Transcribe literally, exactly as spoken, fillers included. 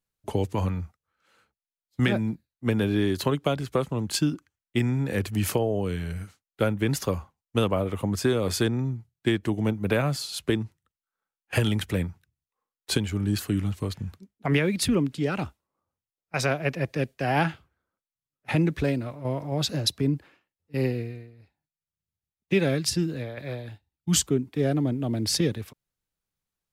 kort på hånden. Men, ja. men er det, jeg tror ikke bare, det er et spørgsmål om tid, inden at vi får, øh, der er en venstre medarbejder, der kommer til at sende det dokument med deres spin handlingsplan til en journalist fra Jyllandsposten? Jamen, jeg er jo ikke i tvivl om, at de er der. Altså, at, at, at der er handleplaner og også er spin. Øh, det, der altid er, er uskyndt, det er, når man, når man ser det.